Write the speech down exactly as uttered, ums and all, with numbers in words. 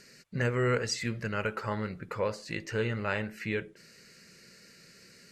Navarro assumed another command because the Italian line feared